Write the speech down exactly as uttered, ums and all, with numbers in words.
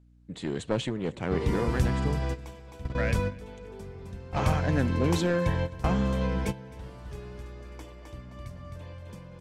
Too, especially when you have Tyrant Hero right next to him. Right. Uh, and then loser. Um,